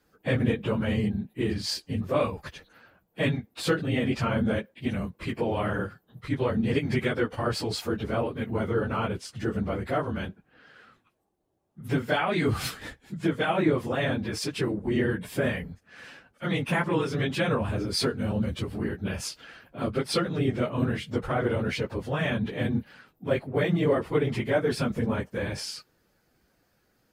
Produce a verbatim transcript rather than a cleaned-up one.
eminent domain is invoked. And certainly anytime that, you know, people are people are knitting together parcels for development, whether or not it's driven by the government, the value of, the value of land is such a weird thing. I mean, capitalism in general has a certain element of weirdness, uh, but certainly the ownership, the private ownership of land. And like when you are putting together something like this,